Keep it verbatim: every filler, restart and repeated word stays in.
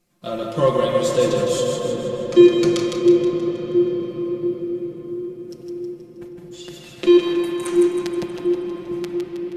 And program your status.